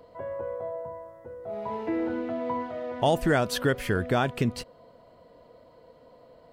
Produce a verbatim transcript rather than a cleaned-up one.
All throughout Scripture, God continues